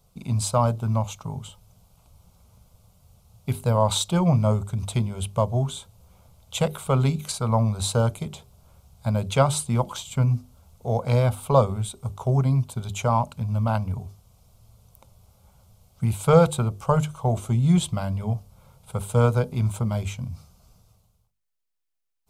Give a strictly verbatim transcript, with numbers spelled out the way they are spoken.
inside the nostrils. If there are still no continuous bubbles, check for leaks along the circuit and adjust the oxygen or air flows according to the chart in the manual. Refer to the Protocol for Use manual for further information.